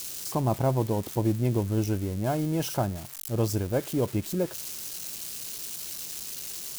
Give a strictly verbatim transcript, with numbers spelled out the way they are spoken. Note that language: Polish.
Dziecko ma prawo do odpowiedniego wyżywienia i mieszkania, rozrywek i opieki lekcyjnej.